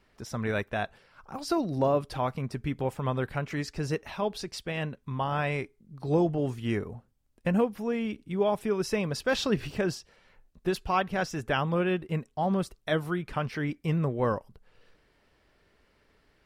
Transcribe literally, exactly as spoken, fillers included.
to somebody like that. I also love talking to people from other countries because it helps expand my global view. And hopefully you all feel the same, especially because this podcast is downloaded in almost every country in the world.